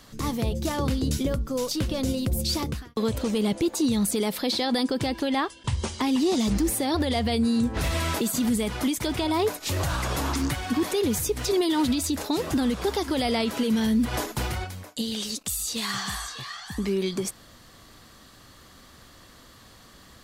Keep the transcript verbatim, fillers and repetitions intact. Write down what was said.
Avec Kaori, Loco, Chicken Lips, Chatra. Retrouvez la pétillance et la fraîcheur d'un Coca-Cola alliée à la douceur de la vanille. Et si vous êtes plus Coca Light, goûtez le subtil mélange du citron dans le Coca-Cola Light Lemon. Elixia, bulle de